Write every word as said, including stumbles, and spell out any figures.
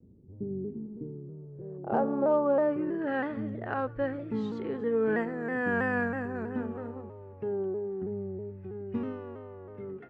I know where you at, I'll bet she's around.